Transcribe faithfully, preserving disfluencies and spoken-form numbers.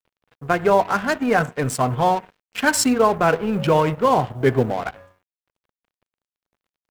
و یا احدی از انسانها کسی را بر این جایگاه بگمارد.